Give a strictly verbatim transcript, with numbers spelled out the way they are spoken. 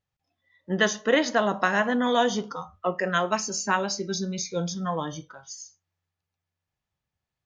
Després de l'apagada analògica, el canal va cessar les seves emissions analògiques.